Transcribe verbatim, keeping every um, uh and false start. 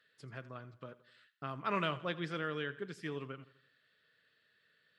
some headlines, but um, I don't know. Like we said earlier, good to see a little bit